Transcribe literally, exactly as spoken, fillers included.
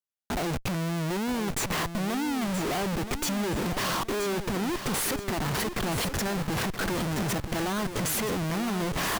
او كميات من الارض كتير. وطريقة السكر على فكرة في كتار بيفكروا انه اذا ابتلعت السائل معه